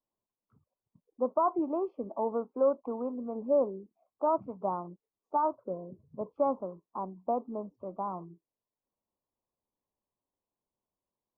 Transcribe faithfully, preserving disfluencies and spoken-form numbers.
The population overflowed to Windmill Hill, Totterdown, Southwell, The Chesil and Bedminster Down.